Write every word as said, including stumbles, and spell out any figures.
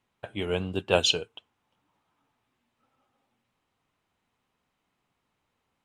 You're in the desert.